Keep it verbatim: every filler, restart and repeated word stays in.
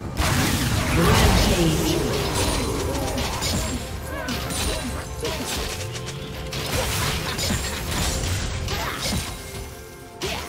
Rampage.